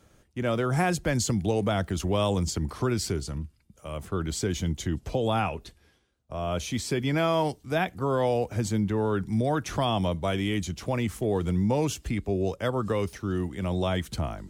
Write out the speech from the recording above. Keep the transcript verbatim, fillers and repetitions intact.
you know, there has been some blowback as well and some criticism of her decision to pull out. Uh, she said, you know, that girl has endured more trauma by the age of twenty-four than most people will ever go through in a lifetime.